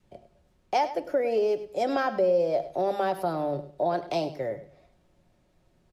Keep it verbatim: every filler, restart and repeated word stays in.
at the crib, in my bed, on my phone, on Anchor.